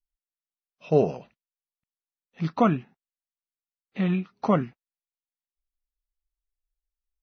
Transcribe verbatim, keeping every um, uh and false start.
whole. الكل الكل.